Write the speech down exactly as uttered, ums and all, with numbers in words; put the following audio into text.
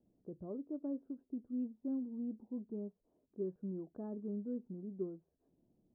Católica vai substituir Jean-Louis Brugués, que assumiu o cargo em dois mil e doze.